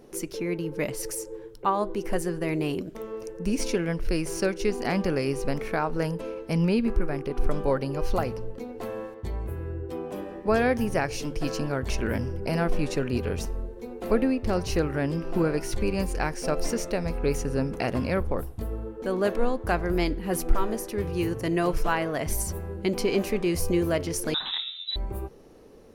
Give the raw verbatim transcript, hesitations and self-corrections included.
security risks, all because of their name. These children face searches and delays when traveling and may be prevented from boarding a flight. What are these actions teaching our children and our future leaders? What do we tell children who have experienced acts of systemic racism at an airport? The Liberal government has promised to review the no-fly list and to introduce new legislation.